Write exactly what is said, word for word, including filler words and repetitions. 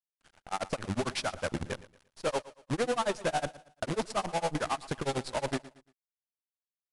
Uh, it's like a workshop that we did. So realize that you'll solve all of your obstacles, all of your